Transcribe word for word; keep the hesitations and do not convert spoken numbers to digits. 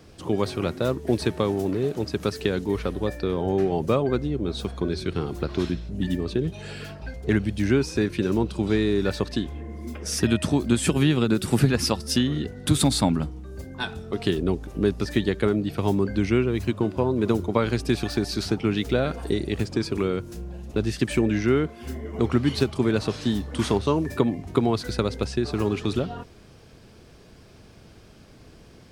Ce qu'on voit sur la table, on ne sait pas où on est, on ne sait pas ce qui est à gauche, à droite, en haut, en bas, on va dire, mais sauf qu'on est sur un plateau bidimensionné. Et le but du jeu, c'est finalement de trouver la sortie. C'est de, trou- de survivre et de trouver la sortie tous ensemble. Ah, ok, donc, mais parce qu'il y a quand même différents modes de jeu, j'avais cru comprendre, mais donc on va rester sur, ces, sur cette logique-là et, et rester sur le, la description du jeu. Donc le but, c'est de trouver la sortie tous ensemble. Com- comment est-ce que ça va se passer, ce genre de choses-là ?